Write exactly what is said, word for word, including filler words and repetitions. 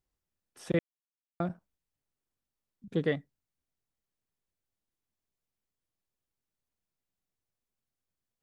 Sí. Ah, ¿qué qué?